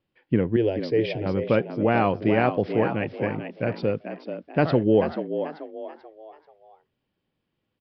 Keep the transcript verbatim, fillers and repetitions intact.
you know, relaxation, you know, relaxation of it. But of it. wow, the wow, Apple the Fortnite, Apple Fortnite thing, thing, that's a that's a that's a war. That's a war. That's a war.